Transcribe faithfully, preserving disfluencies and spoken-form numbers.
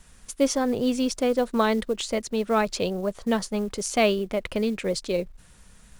It's this uneasy state of mind which sets me writing with nothing to say that can interest you.